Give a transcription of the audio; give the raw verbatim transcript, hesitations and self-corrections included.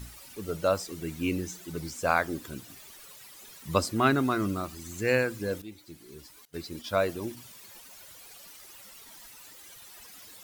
oder das oder jenes über dich sagen könnten. Was meiner Meinung nach sehr, sehr wichtig ist, welche Entscheidung,